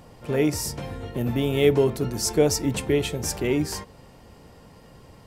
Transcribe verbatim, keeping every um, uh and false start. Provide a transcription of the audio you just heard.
place and being able to discuss each patient's case.